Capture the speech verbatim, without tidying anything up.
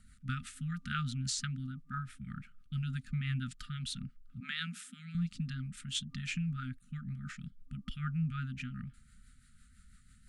about four thousand assembled at Burford under the command of Thompson, a man formerly condemned for sedition by a court-martial, but pardoned by the general.